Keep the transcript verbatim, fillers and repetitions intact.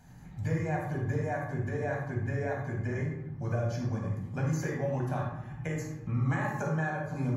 Day after day after day after day after day without you winning. Let me say it one more time. It's mathematically impossible.